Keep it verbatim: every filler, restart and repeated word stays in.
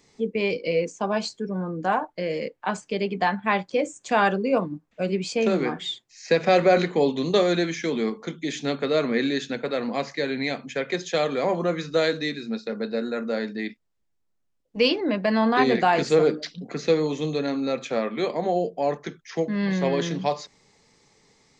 gibi e, savaş durumunda e, askere giden herkes çağrılıyor mu? Öyle bir şey mi Tabii. var? Seferberlik olduğunda öyle bir şey oluyor. kırk yaşına kadar mı, elli yaşına kadar mı askerliğini yapmış herkes çağrılıyor. Ama buna biz dahil değiliz mesela. Bedeller dahil değil. Değil mi? Ben onlar da Değil. dahil Kısa ve sanıyorum. kısa ve uzun dönemler çağrılıyor. Ama o artık çok savaşın Hmm. had